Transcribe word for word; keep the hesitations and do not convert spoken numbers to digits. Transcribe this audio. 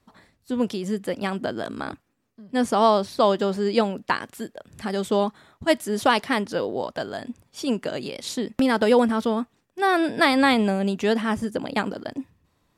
朱木奇是怎样的人吗？嗯、那时候受就是用打字的，他就说会直率看着我的人性格也是。米纳多又问他说那奈奈呢，你觉得他是怎么样的人？